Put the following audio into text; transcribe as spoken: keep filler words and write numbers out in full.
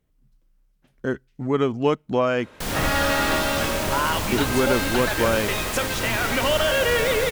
It would have looked like, it would have looked like